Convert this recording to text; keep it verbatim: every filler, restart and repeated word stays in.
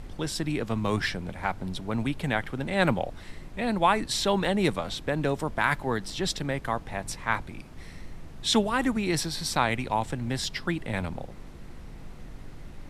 multiplicity of emotion that happens when we connect with an animal, and why so many of us bend over backwards just to make our pets happy. So why do we as a society often mistreat animals?